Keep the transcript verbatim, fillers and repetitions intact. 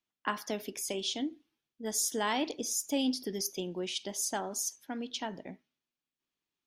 After fixation, the slide is stained to distinguish the cells from each other.